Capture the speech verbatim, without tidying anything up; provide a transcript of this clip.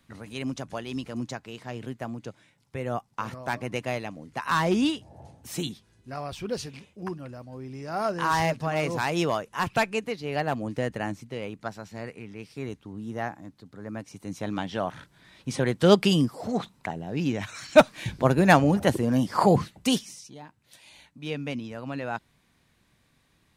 requiere mucha polémica, mucha queja, irrita mucho, pero hasta pero, que te cae la multa. Ahí sí. La basura es el uno, la movilidad... Ah, por eso, dos. Ahí voy. Hasta que te llega la multa de tránsito y ahí pasa a ser el eje de tu vida, tu problema existencial mayor. Y sobre todo, qué injusta la vida. Porque una multa es una injusticia. Bienvenido, ¿cómo le va?